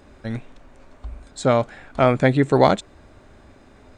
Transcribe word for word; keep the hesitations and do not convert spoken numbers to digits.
So um, thank you for watching.